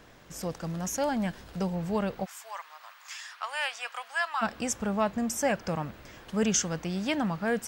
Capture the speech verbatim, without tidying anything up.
відсотками населення договори оформлено. Але є проблема із приватним сектором. Вирішувати її намагаються